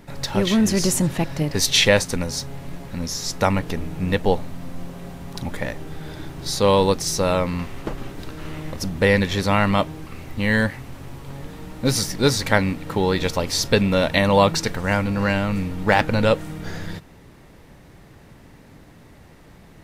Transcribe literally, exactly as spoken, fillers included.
Touch Your wounds his, are disinfected. His chest and his and his stomach and nipple. Okay, so let's um let's bandage his arm up here. This is this is kind of cool. He just like spinning the analog stick around and around and wrapping it up.